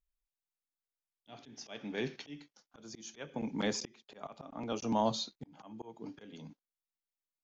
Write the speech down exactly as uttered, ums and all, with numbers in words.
Nach dem Zweiten Weltkrieg hatte sie schwerpunktmäßig Theaterengagements in Hamburg und Berlin.